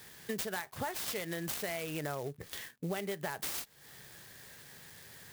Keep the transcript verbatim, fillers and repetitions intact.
into that question and say, you know, when did that